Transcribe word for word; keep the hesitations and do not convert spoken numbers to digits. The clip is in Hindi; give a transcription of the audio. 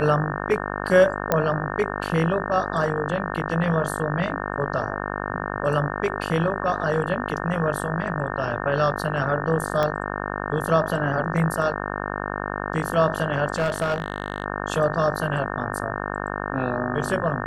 ओलंपिक ओलंपिक खेलों का आयोजन कितने वर्षों में होता है? ओलंपिक खेलों का आयोजन कितने वर्षों में होता है? पहला ऑप्शन है हर दो साल, दूसरा ऑप्शन है हर तीन साल, तीसरा ऑप्शन है हर चार साल, चौथा ऑप्शन है हर पाँच साल। फिर से पढ़ूं?